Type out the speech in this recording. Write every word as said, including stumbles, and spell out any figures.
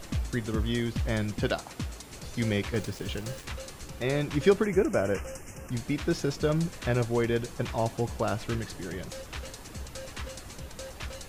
read the reviews, and ta-da, you make a decision. And you feel pretty good about it. You beat the system and avoided an awful classroom experience.